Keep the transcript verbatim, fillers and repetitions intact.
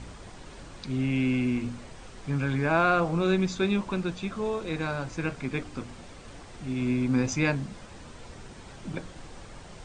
Y en realidad uno de mis sueños cuando chico era ser arquitecto. Y me decían,